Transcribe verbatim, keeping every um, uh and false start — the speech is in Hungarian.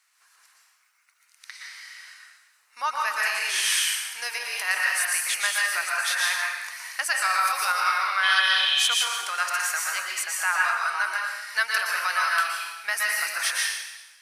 Magvetés, növénytermesztés, mezőgazdaság. Ezek a fogalmak már sokuktól azt hiszem, hogy egészen távol vannak. Nem tudom, hogy van, aki mezőgazdaság